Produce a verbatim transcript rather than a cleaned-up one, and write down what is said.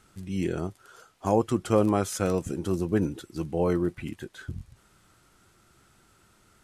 "Dear, how to turn myself into the wind," the boy repeated.